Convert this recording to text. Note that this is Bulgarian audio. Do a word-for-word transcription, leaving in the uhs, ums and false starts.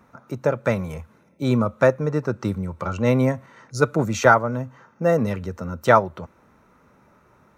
и търпение и има пет медитативни упражнения за повишаване на енергията на тялото.